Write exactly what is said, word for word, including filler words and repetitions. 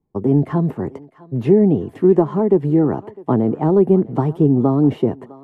In comfort, journey through the heart of Europe on an elegant Viking longship.